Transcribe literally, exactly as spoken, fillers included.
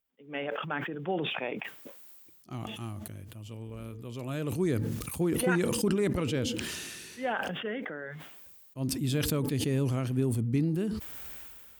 ik mee heb gemaakt in de Bollenstreek. Ah, ah oké. Okay. Dat is al, uh, dat is al een hele goede, goede, goede, ja. goed leerproces. Ja, zeker. Want je zegt ook dat je heel graag wil verbinden.